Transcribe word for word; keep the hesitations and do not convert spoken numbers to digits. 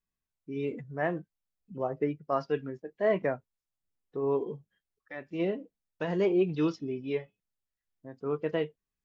कि ma'am wifi का password मिल सकता है क्या? तो कहती है पहले एक जूस लीजिए। तो वो कहता है